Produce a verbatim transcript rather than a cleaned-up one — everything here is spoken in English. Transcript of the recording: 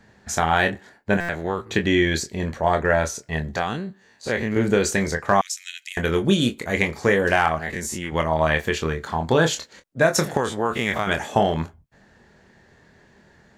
side, then I have work to do's in progress and done. So I can move those things across, and then at the end of the week, I can clear it out and I can see what all I officially accomplished. That's, of course, working if I'm at home.